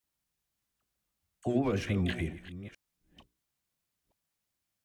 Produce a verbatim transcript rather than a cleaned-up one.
Oberschenkel